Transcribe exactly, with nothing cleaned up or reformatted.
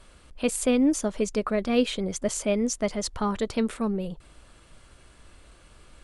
His sins of his degradation is the sins that has parted him from me.